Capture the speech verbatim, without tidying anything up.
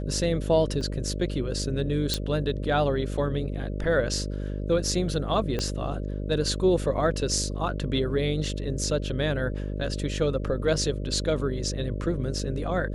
The same fault is conspicuous in the new splendid gallery forming at Paris, though it seems an obvious thought that a school for artists ought to be arranged in such a manner as to show the progressive discoveries and improvements in the art.